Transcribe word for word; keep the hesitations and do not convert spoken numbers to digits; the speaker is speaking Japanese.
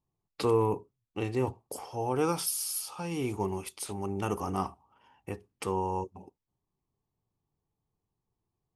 と、え、では、これが最後の質問になるかな。えっと、